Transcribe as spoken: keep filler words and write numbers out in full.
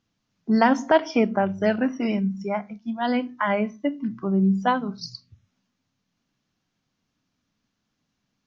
Las tarjetas de residencia equivalen a este tipo de visados.